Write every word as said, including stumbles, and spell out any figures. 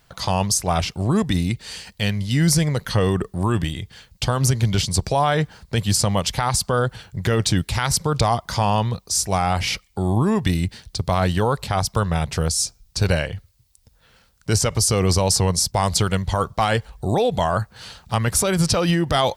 com slash Ruby and using the code Ruby. Terms and conditions apply. Thank you so much, Casper. Go to casper.com slash Ruby to buy your Casper mattress today. This episode is also sponsored in part by Rollbar. I'm excited to tell you about